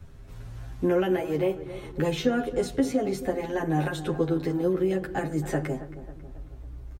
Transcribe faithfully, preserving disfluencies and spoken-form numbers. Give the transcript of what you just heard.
Nola nahi ere, gaixoak espezialistaren lan arrastuko duten neurriak har ditzake.